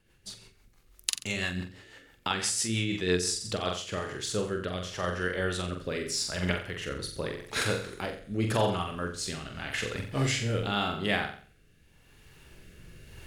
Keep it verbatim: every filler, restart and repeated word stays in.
And I see this Dodge Charger, silver Dodge Charger, Arizona plates. I haven't got a picture of his plate. I we called non-emergency on him, actually. Oh, shit. Um, yeah.